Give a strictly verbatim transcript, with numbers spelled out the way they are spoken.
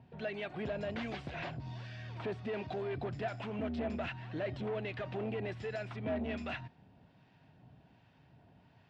Line ya kuila na news First day mkowe ko dark room no chamber Light uone kapungene sedan sima nyemba